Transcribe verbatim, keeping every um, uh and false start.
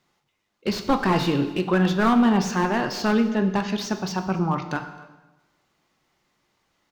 És poc àgil i quan es veu amenaçada sol intentar fer-se passar per morta.